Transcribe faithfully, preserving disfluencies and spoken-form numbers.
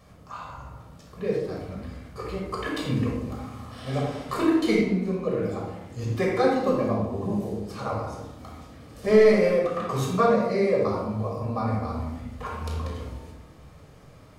아, 그래서 자기는 그게 그렇게 힘들었구나. 내가 그렇게 힘든 거를 내가 이때까지도 내가 모르고 살아왔으니까. 애의, 그 순간에 애의 마음과 엄마의 마음이 다른 거죠.